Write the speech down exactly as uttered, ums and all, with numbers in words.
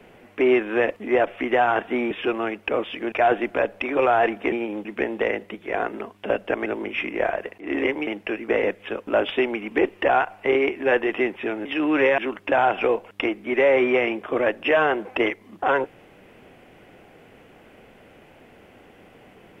Per gli affidati sono i tossicocasi particolari che i dipendenti che hanno trattamento domiciliare. L'elemento diverso, la semilibertà e la detenzione. Misure, risultato che direi è incoraggiante anche